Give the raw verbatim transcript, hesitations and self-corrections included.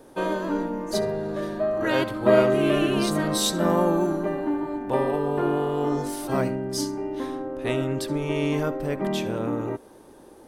red wellies and snowball fights. Paint me a picture